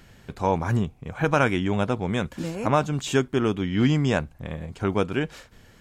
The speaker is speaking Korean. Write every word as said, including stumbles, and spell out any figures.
더 많이 활발하게 이용하다 보면 네. 아마 좀 지역별로도 유의미한 결과들을